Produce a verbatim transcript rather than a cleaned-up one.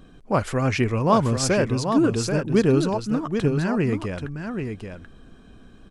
Why, Fra Girolamo said as good as that widows ought not to marry again.